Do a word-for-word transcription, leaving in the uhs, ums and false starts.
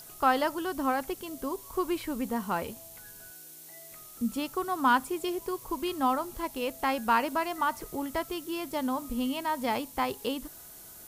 কয়লাগুলো ধরাতে কিন্তু খুবই সুবিধা হয়। যে কোনো মাছই যেহেতু খুবই নরম থাকে, তাই বারে বারে মাছ উল্টাতে গিয়ে যেন ভেঙে না যায়, তাই এই